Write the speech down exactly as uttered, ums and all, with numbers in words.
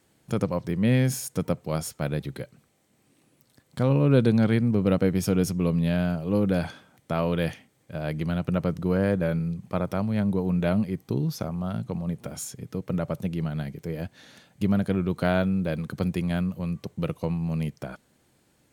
tetap optimis, tetap waspada juga. Kalau lo udah dengerin beberapa episode sebelumnya, lo udah tahu deh uh, gimana pendapat gue dan para tamu yang gue undang itu sama komunitas. Itu pendapatnya gimana gitu ya. Gimana kedudukan dan kepentingan untuk berkomunitas.